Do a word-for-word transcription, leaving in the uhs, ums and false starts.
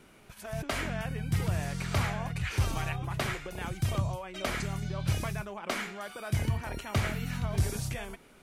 Hat in black, hawk. Might act my killer, but now he po. Oh, ain't no dummy though. Might not know how to read and write, but I do know how to count money. Oh, good at scamming.